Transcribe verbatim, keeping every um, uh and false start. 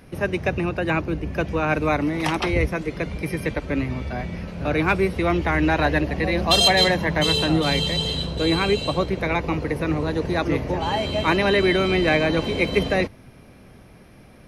ऐसा दिक्कत नहीं होता जहाँ पे दिक्कत हुआ हरिद्वार में, यहाँ पे ऐसा दिक्कत किसी सेटअप पे नहीं होता है। और यहाँ भी शिवम टांडा, राजन कटेरे और बड़े बड़े सेटअप है, संजू हाइट है, तो यहाँ भी बहुत ही तगड़ा कंपटीशन होगा जो कि आप लोग को आने वाले वीडियो में मिल जाएगा, जो कि इकतीस तारीख